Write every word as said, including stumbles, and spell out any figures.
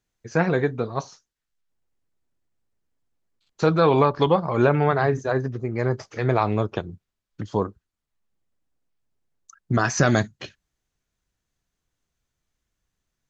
سهله جدا اصلا. تصدق والله اطلبها، اقول لها ماما انا عايز عايز البتنجانه تتعمل على النار كمان في الفرن مع سمك.